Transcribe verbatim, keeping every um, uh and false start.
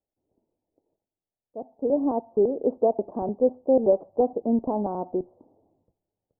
Das T H C ist der bekannteste Wirkstoff in Cannabis.